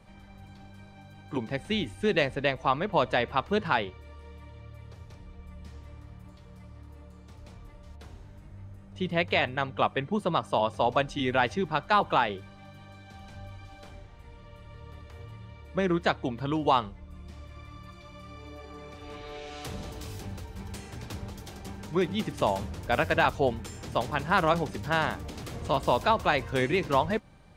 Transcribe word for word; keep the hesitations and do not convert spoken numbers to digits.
กลุ่มแท็กซี่เสื้อแดงแสดงความไม่พอใจพรรคเพื่อไทยที่แท้แกนนำกลับเป็นผู้สมัครสสบัญชีรายชื่อพรรคก้าวไกลไม่รู้จักกลุ่มทะลุวังเมื่อยี่สิบสองกรกฎาคมสองพันห้าร้อยหกสิบห้าสสก้าวไกลเคยเรียกร้องให้